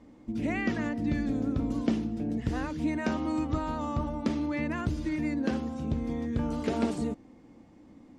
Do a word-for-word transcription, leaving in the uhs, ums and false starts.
Can I do? And how can I move on when I'm still in love with you? 'Cause if